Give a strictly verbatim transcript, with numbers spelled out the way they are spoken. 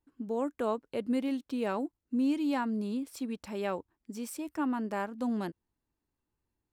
Board of एडमिरल्टियाव मिर यामनि सिबिथायाव जिसे कामान्डार दंमोन।